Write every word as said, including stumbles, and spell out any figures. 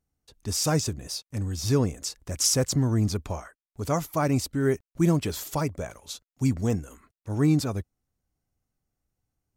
decisiveness, and resilience that sets Marines apart. With our fighting spirit, we don't just fight battles, we win them. Marines are the